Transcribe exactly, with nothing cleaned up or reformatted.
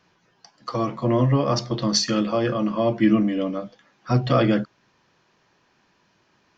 کارکنان را از پتانسیلهای آنها بیرون می‌راند، حتی اگر